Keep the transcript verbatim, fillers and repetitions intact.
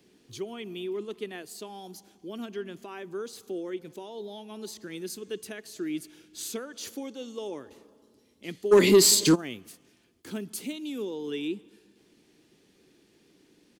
Join me. We're looking at Psalms one hundred five, verse four. You can follow along on the screen. This is what the text reads. Search for the Lord and for his strength. Continually